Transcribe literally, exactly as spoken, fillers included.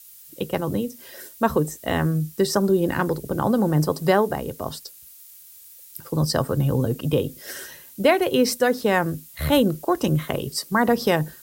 Ik ken dat niet. Maar goed, um, dus dan doe je een aanbod op een ander moment wat wel bij je past. Ik vond dat zelf een heel leuk idee. Derde is dat je geen korting geeft, maar dat je